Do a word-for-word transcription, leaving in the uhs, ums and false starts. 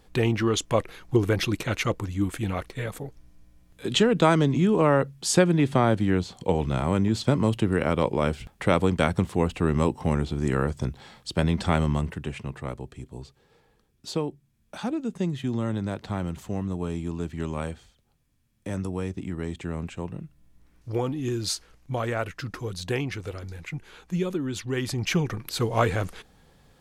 dangerous, but will eventually catch up with you if you're not careful. Jared Diamond, you are seventy-five years old now, and you spent most of your adult life traveling back and forth to remote corners of the earth and spending time among traditional tribal peoples. So how did the things you learned in that time inform the way you live your life and the way that you raised your own children? One is my attitude towards danger that I mentioned. The other is raising children. So I have